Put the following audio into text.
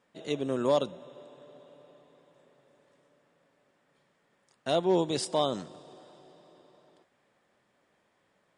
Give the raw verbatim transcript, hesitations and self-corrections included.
ابن الورد أبو بسطام